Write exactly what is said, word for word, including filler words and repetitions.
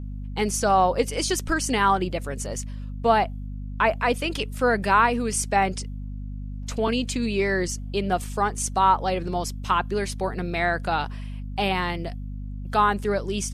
And so it's it's just personality differences. But I, I think it, for a guy who has spent twenty-two years in the front spotlight of the most popular sport in America and gone through at least